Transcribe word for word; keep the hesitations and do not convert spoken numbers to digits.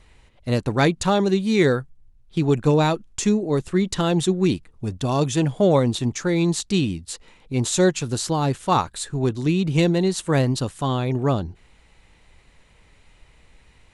And at the right time of the year, he would go out two or three times a week with dogs and horns and trained steeds in search of the sly fox who would lead him and his friends a fine run.